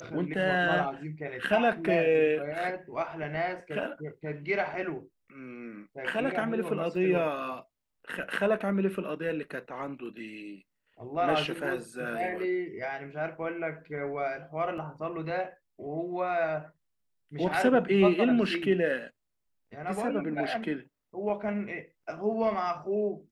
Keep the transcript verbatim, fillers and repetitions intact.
وانت خليك والله العظيم كانت خالك احلى آه، خ- ذكريات واحلى ناس، كانت خ- كانت جيره حلوه. مم، كانت خالك جيره عامل ايه في حلوه وناس القضية؟ حلوه. خ- خالك عامل ايه في القضية اللي كانت عنده دي؟ والله ماشية العظيم فيها بص ازاي ولا؟ خالي يعني مش عارف اقول لك، هو الحوار اللي حصل له ده وهو مش هو عارف، بسبب ايه؟ ايه ضغطه نفسيه. المشكلة؟ يعني انا ايه بقول لك سبب بقى، المشكلة؟ هو كان هو مع اخوه